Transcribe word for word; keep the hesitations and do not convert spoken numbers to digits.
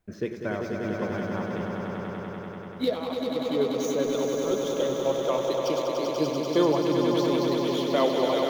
And six thousand people unhappy. Yeah, I think if you ever said it on the Post Game podcast, it just it didn't feel like a new season. It just felt like